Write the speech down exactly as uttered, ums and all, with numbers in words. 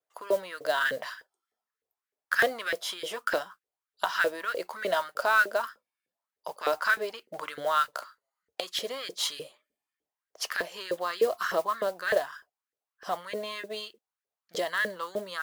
kuri omu Uganda kandi nibakiijuka aha biro ikumi na mukaaga okwakabiri buri mwaka. Ekiro eki kikaheebwayo ahabw'amagara hamwe n'ebi Janani Luwum